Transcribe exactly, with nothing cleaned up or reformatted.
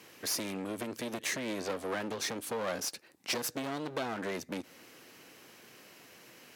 We're seen moving through the trees of Rendlesham Forest, just beyond the boundaries between